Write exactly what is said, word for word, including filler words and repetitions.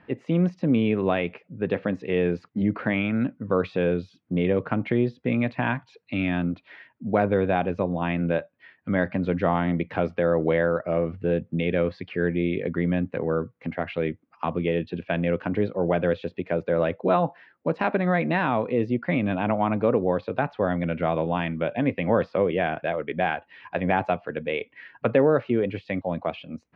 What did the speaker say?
It seems to me like the difference is Ukraine versus NATO countries being attacked, and whether that is a line that Americans are drawing because they're aware of the NATO security agreement that we're contractually obligated to defend NATO countries, or whether it's just because they're like, well, what's happening right now is Ukraine and I don't want to go to war, so that's where I'm going to draw the line. But anything worse, oh yeah, that would be bad. I think that's up for debate. But there were a few interesting polling questions.